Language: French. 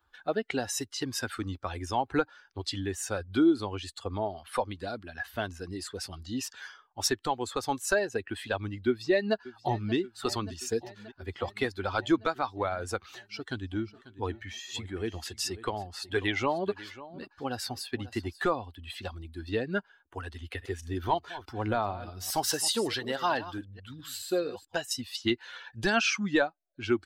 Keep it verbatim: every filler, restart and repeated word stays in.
Avec la septième symphonie par exemple, dont il laissa deux enregistrements formidables à la fin des années soixante-dix, en septembre soixante-seize avec le Philharmonique de Vienne, en mai soixante-dix-sept avec l'orchestre de la radio bavaroise. Chacun des deux aurait pu figurer dans cette séquence de légende, mais pour la sensualité des cordes du Philharmonique de Vienne, pour la délicatesse des vents, pour la sensation générale de douceur pacifiée, d'un chouïa, j'ai